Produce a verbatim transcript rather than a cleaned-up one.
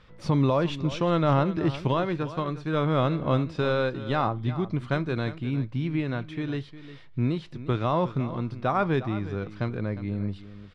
zum Leuchten schon in der Hand. Ich freue mich, dass wir uns wieder hören. Und äh, ja, die guten Fremdenergien, die wir natürlich nicht brauchen. Und da wir diese Fremdenergien nicht